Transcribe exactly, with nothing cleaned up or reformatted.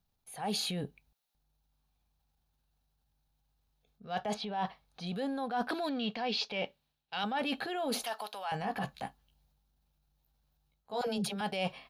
最終。私は自分の学問に対してあまり苦労したことはなかった。今日まで